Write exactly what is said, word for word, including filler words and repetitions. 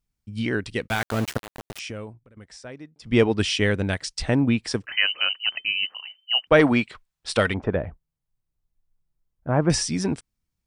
year to get back on track with the show, but I'm excited to be able to share the next ten weeks of by week starting today. And I have a season